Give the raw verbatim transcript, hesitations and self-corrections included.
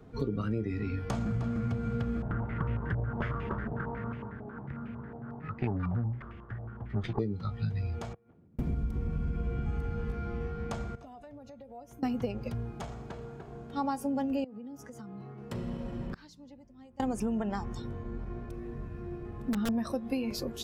कुर्बानी दे रही हो। यकीन मानो मुझे कोई मुकाबला नहीं है। पापा मुझे डिवोर्स नहीं देंगे। हाँ मासूम बन गई होगी ना उसके सामने। काश मुझे भी तुम्हारी तरह मजलूम बनना था। हाँ मैं खुद भी यही सोच